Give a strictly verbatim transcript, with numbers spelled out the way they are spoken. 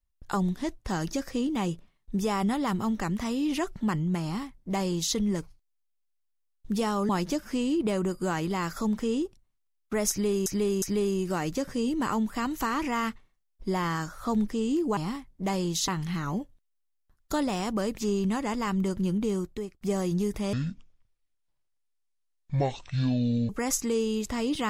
Ông hít thở chất khí này và nó làm ông cảm thấy rất mạnh mẽ, đầy sinh lực. Dầu mọi chất khí đều được gọi là không khí, Presley gọi chất khí mà ông khám phá ra là không khí khỏe, đầy sàn hảo. Có lẽ bởi vì nó đã làm được những điều tuyệt vời như thế. Mặc dù Presley thấy rằng